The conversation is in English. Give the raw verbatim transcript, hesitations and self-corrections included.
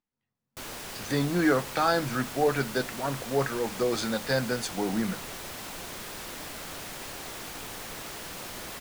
The New York Times reported that one quarter of those in attendance were women.